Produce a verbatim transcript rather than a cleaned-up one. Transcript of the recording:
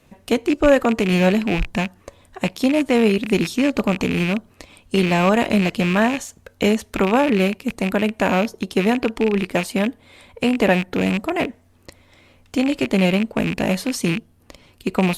qué tipo de contenido les gusta, a quiénes debe ir dirigido tu contenido y la hora en la que más es probable que estén conectados y que vean tu publicación e interactúen con él. Tienes que tener en cuenta, eso sí, que como